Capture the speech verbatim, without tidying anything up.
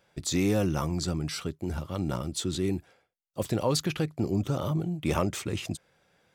mit sehr langsamen Schritten herannahen zu sehen, auf den ausgestreckten Unterarmen, die Handflächen